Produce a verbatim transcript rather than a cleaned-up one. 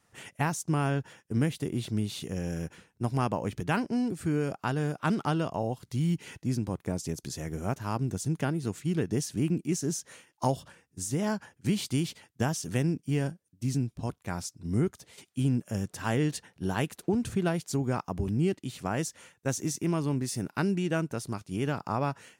Erstmal möchte ich mich äh, nochmal bei euch bedanken für alle, an alle auch, die diesen Podcast jetzt bisher gehört haben. Das sind gar nicht so viele. Deswegen ist es auch sehr wichtig, dass, wenn ihr diesen Podcast mögt, ihn äh, teilt, liked und vielleicht sogar abonniert. Ich weiß, das ist immer so ein bisschen anbiedernd, das macht jeder, aber